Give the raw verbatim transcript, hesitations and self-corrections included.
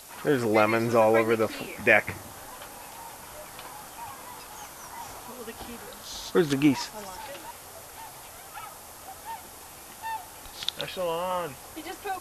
There's lemons all over the deck. What will the key do? Where's the geese? Echelon. You just put